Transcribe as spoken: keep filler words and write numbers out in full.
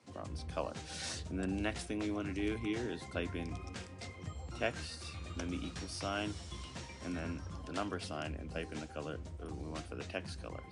bronze color. And then the next thing we want to do here is type in text, and then the equal sign, and then the number sign, and type in the color we want for the text color.